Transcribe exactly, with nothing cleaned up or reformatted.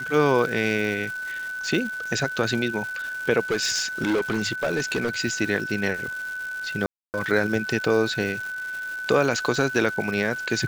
ejemplo, eh, sí, exacto, así mismo. Pero pues lo principal es que no existiría el dinero, sino realmente todo se, todas las cosas de la comunidad que se